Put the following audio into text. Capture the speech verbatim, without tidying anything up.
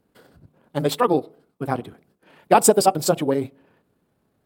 And they struggle with how to do it. God set this up in such a way